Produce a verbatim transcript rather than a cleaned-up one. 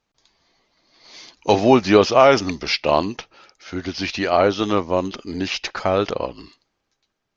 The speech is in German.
Obwohl sie aus Eisen bestand, fühlte sich die eiserne Wand nicht kalt an.